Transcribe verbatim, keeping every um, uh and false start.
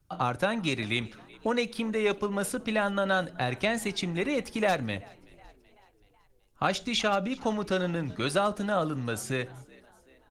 Artan gerilim, on Ekim'de yapılması planlanan erken seçimleri etkiler mi? Haçlı Şabi komutanının gözaltına alınması,